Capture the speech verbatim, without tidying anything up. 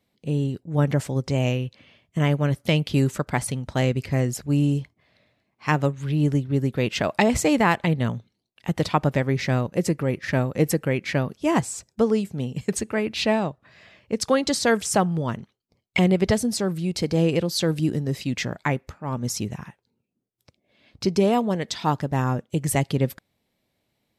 a wonderful day. And I want to thank you for pressing play because we have a really, really great show. I say that, I know, at the top of every show. It's a great show. It's a great show. Yes, believe me, it's a great show. It's going to serve someone. And if it doesn't serve you today, it'll serve you in the future. I promise you that. Today, I want to talk about executive.